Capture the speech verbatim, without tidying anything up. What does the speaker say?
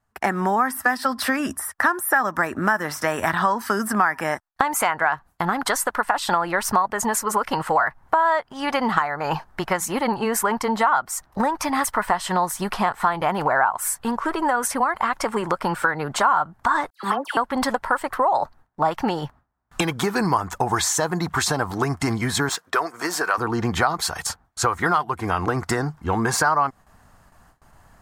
and more special treats. Come celebrate Mother's Day at Whole Foods Market. I'm Sandra, and I'm just the professional your small business was looking for. But you didn't hire me because you didn't use LinkedIn Jobs. LinkedIn has professionals you can't find anywhere else, including those who aren't actively looking for a new job, but might be open to the perfect role, like me. In a given month, over seventy percent of LinkedIn users don't visit other leading job sites. So if you're not looking on LinkedIn, you'll miss out on